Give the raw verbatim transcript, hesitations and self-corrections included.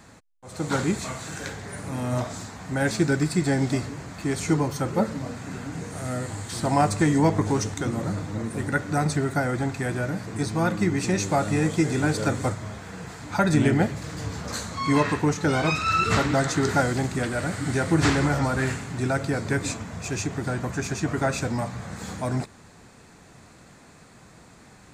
वास्तव दधीच महर्षि दधीची जयंती के शुभ अवसर पर समाज के युवा प्रकोष्ठ के द्वारा एक रक्तदान शिविर का आयोजन किया जा रहा है। इस बार की विशेष बात यह है कि जिला स्तर पर हर जिले में युवा प्रकोष्ठ के द्वारा रक्तदान शिविर का आयोजन किया जा रहा है। जयपुर जिले में हमारे जिला के अध्यक्ष शशि प्रकाश डॉक्टर शशि प्रकाश शर्मा और